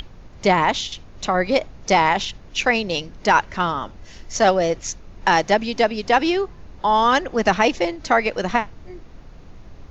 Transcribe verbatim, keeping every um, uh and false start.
dash target dash training dot com. So it's uh, www on with a hyphen, target with a hyphen,